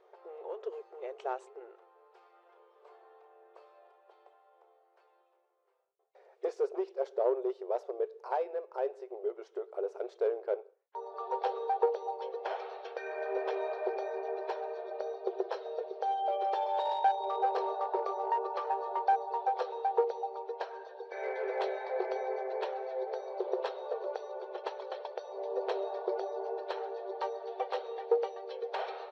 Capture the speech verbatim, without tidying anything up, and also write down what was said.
und Rücken entlasten. Ist es nicht erstaunlich, was man mit einem einzigen Möbelstück alles anstellen kann?